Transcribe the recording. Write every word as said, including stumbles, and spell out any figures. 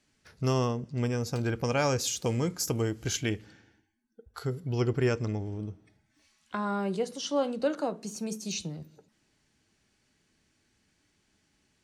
Но мне на самом деле понравилось, что мы с тобой пришли к благоприятному выводу. А я слушала не только пессимистичные.